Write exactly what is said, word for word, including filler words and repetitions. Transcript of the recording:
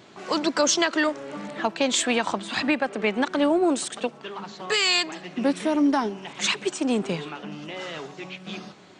ودوكا واش ناكلو؟ هاو كاين شويه خبز وحبيبه بيض نقليهم ونسكتوا. بيض بيض في رمضان؟ واش حبيتيني ندير؟